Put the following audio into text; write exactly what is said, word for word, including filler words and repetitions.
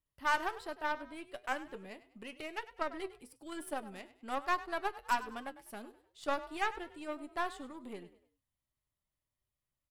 अठारहम शताब्दीक अंतमे ब्रिटेनक पब्लिक स्कूल सबमे नौका क्लबक आगमनक संग शौकिया प्रतियोगिता शुरू भेल।